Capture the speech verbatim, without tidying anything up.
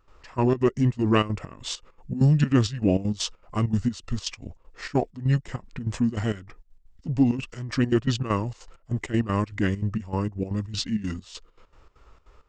however, into the roundhouse, wounded as he was, and with his pistol, shot the new captain through the head, the bullet entering at his mouth and came out again behind one of his ears.